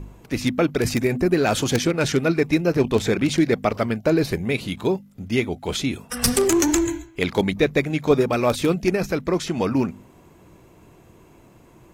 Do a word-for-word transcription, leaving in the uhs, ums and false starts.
Participa el presidente de la Asociación Nacional de Tiendas de Autoservicio y Departamentales en México, Diego Cosío. El Comité Técnico de Evaluación tiene hasta el próximo lunes